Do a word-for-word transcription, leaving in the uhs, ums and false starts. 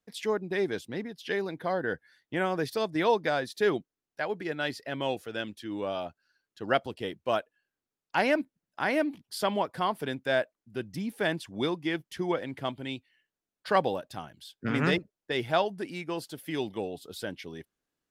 it's Jordan Davis. Maybe it's Jalen Carter. You know, they still have the old guys too. That would be a nice M O for them to uh, to replicate. But I am I am somewhat confident that the defense will give Tua and company trouble at times. Mm-hmm. I mean, they they held the Eagles to field goals essentially.